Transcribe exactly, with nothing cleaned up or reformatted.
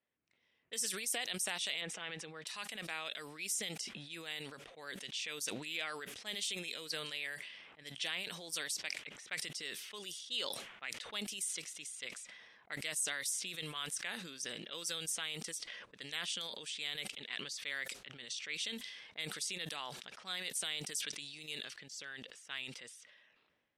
This is Reset. I'm Sasha Ann Simons, and we're talking about a recent U N report that shows that we are replenishing the ozone layer, and the giant holes are expect- expected to fully heal by twenty sixty-six. Our guests are Stephen Monska, who's an ozone scientist with the National Oceanic and Atmospheric Administration, and Christina Dahl, a climate scientist with the Union of Concerned Scientists.